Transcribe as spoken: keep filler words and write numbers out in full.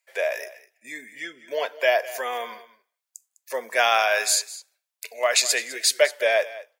that. You you want that from from guys, or I should say you expect that